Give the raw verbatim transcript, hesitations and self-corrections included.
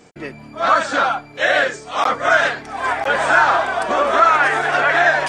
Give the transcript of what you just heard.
Russia is our friend. The South will rise again.